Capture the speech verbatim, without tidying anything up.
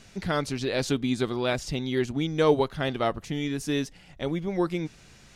concerts at S O Bs over the last ten years. We know what kind of opportunity this is, and we've been working